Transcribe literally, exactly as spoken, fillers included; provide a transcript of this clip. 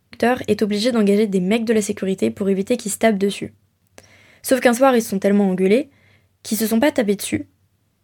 Hector est obligé d'engager des mecs de la sécurité pour éviter qu'ils se tapent dessus. Sauf qu'un soir, ils se sont tellement engueulés qu'ils se sont pas tapés dessus,